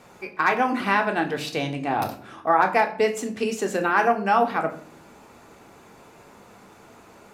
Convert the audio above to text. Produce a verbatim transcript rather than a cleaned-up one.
I don't have an understanding of, or I've got bits and pieces and I don't know how to